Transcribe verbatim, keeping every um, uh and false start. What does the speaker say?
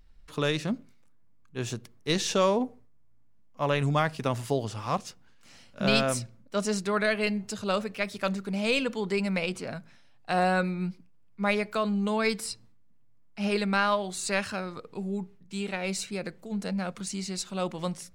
gelezen. Dus het is zo. Alleen hoe maak je het dan vervolgens hard? Niet. Uh, dat is door daarin te geloven. Kijk, je kan natuurlijk een heleboel dingen meten. Um, maar je kan nooit helemaal zeggen hoe die reis via de content nou precies is gelopen. Want